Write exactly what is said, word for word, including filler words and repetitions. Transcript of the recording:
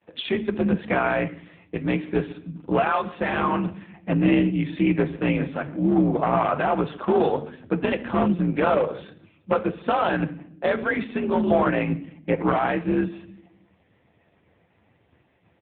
shoots up in the sky. It makes this loud sound, and then you see this thing, and it's like, ooh, ah, that was cool. But then it comes and goes. But the sun, every single morning, it rises,